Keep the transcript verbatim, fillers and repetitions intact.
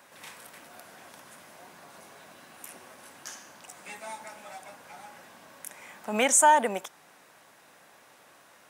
Pemirsa, demikian.